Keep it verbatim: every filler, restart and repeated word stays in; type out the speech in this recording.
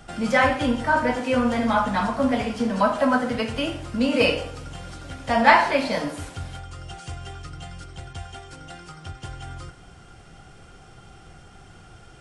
నిజాయితీ ఇంకా బ్రతికే ఉందని మాకు నమ్మకం కలిగించిన మొట్టమొదటి వ్యక్తి మీరే. కంగ్రాచులేషన్స్.